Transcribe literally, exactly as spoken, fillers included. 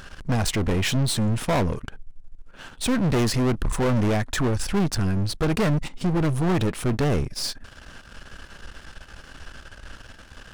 Masturbation soon followed. Certain days he would perform the act two or three times, but again he would avoid it for days.